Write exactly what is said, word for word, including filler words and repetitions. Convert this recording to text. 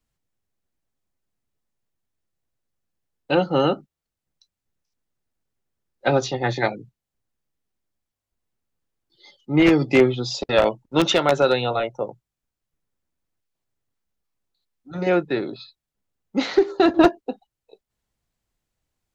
Aham, ela tinha rasgado. Meu Deus do céu. Não tinha mais aranha lá, então. Meu Deus.